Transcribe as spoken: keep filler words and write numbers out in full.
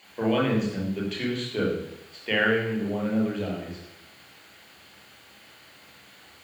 For one instant, the two stood, staring into one another's eyes.